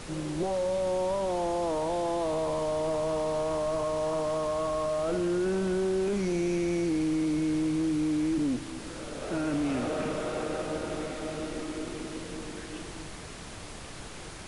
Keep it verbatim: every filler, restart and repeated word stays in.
ضالين آمين.